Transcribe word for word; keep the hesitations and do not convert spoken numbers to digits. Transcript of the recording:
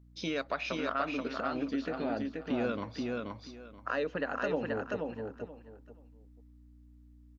que é apaixonado, gostava muito de teclado, de piano, piano. Aí eu falei, ah, tá bom, tá bom, tá bom.